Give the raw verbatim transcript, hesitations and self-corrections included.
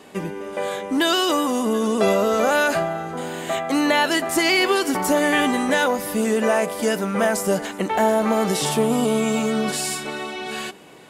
No, and now the tables have turned, and now I feel like you're the master and I'm on the strings.